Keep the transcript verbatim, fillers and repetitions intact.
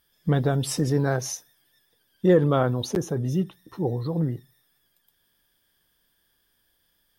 Madame Césénas, et elle m'a annoncé sa visite pour aujourd'hui.